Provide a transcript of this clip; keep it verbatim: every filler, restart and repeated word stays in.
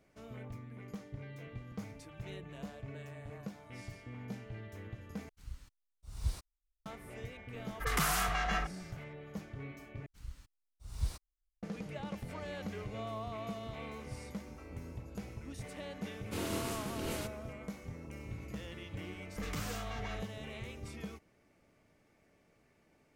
To midnight mass. I think I'll pass. We got a friend of ours who's tending bar, and he needs to go and it ain't too